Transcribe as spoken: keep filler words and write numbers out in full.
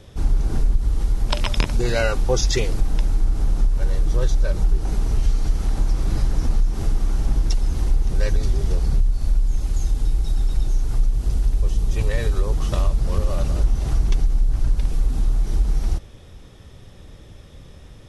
They are a post team. My name is Western. Ladies and gentlemen. पश्चिमी लोग साफ